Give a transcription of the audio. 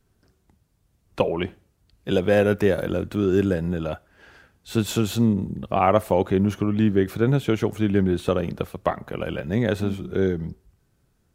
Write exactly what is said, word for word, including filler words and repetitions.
dårlig. Eller hvad er der der? Eller du ved et eller andet. Eller så, så sådan retter for, okay, nu skal du lige væk fra den her situation, fordi lige om lidt, så er der en, der får bank eller et eller andet. Ikke? Altså, øh,